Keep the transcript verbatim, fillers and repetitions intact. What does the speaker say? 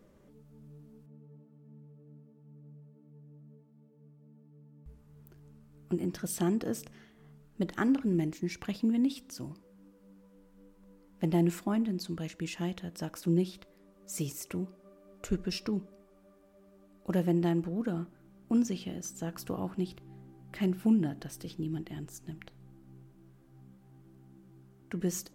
Und interessant ist, mit anderen Menschen sprechen wir nicht so. Wenn deine Freundin zum Beispiel scheitert, sagst du nicht, siehst du, typisch du. Oder wenn dein Bruder unsicher ist, sagst du auch nicht, kein Wunder, dass dich niemand ernst nimmt. Du bist